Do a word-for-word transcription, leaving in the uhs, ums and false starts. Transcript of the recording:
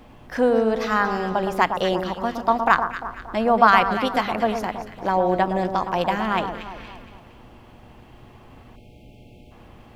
คือทางบริษัทเองเขาก็จะต้องปรับนโยบายเพื่อที่จะให้บริษัทเราดำเนินต่อไปได้